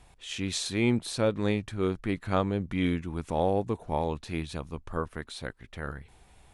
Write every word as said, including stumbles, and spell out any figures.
She seemed suddenly to have become imbued with all the qualities of the perfect secretary.